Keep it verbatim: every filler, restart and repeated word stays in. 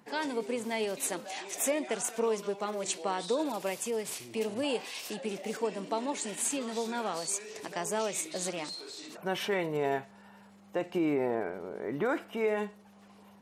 Ханова признается, в центр с просьбой помочь по дому обратилась впервые и перед приходом помощниц сильно волновалась. Оказалось, зря. Отношения такие легкие,